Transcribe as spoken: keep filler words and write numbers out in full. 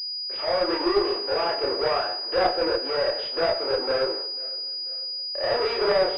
Are the meaning black and white? Definite yes, definite no. And even on